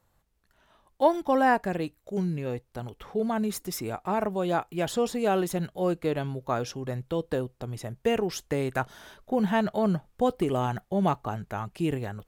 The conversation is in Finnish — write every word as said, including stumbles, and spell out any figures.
Onko lääkäri kunnioittanut humanistisia arvoja ja sosiaalisen oikeudenmukaisuuden toteuttamisen perusteita, kun hän on potilaan omakantaan kirjannut